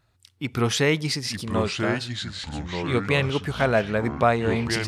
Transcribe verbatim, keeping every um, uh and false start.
Η προσέγγιση της κοινότητας, η οποία είναι λίγο πιο χαλαρή, δηλαδή πάει ο Ήμψης